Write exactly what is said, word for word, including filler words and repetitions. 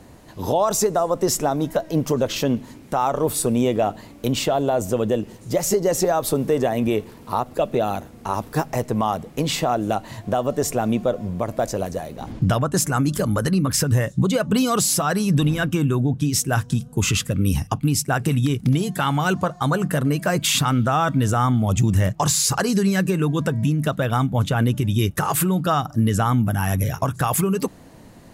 गौर से दावत इस्लामी का इंट्रोडक्शन, तारुफ सुनिएगा। इंशाअल्लाह अज़्ज़ व जल जैसे जैसे आप सुनते जाएंगे आपका प्यार, आपका एतमाद इंशाअल्लाह दावत इस्लामी पर बढ़ता चला जाएगा। दावत इस्लामी का मदनी मकसद है मुझे अपनी और सारी दुनिया के लोगों की इस्लाह की कोशिश करनी है। अपनी इस्लाह के लिए नेक अमाल पर अमल करने का एक शानदार निज़ाम मौजूद है और सारी दुनिया के लोगों तक दीन का पैगाम पहुँचाने के लिए काफिलों का निज़ाम बनाया गया और काफिलों ने तो